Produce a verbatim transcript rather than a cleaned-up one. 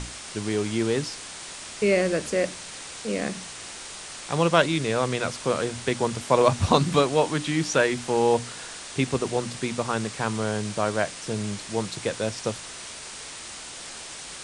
the real you is. Yeah, that's it. Yeah. And what about you, Neil? I mean, that's quite a big one to follow up on, but what would you say for people that want to be behind the camera and direct and want to get their stuff